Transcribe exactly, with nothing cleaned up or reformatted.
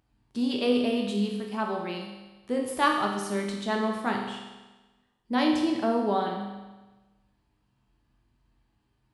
D A A G for cavalry, then staff officer to General French. nineteen oh one.